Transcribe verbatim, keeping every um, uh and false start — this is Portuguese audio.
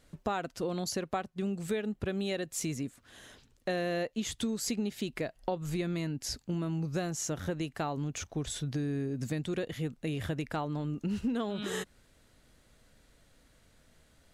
parte ou não ser parte de um governo, para mim era decisivo. Uh, isto significa, obviamente, uma mudança radical no discurso de, de Ventura, e radical não... não... Hum.